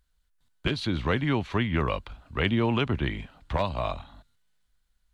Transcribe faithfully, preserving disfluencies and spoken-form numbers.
This is Radio Free Europe, Radio Liberty, Praha.